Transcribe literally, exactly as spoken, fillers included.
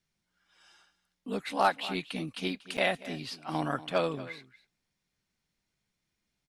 Looks like she can keep Kathy's on her toes.